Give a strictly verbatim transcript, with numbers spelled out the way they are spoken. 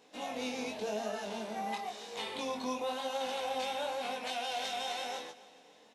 Wanita, tuku mana